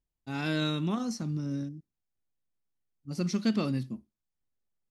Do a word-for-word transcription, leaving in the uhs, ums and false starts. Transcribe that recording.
Euh, moi, ça me, moi, ça me choquerait pas, honnêtement.